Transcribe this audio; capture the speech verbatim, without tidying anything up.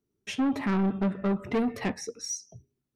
town of Oakdale, Texas.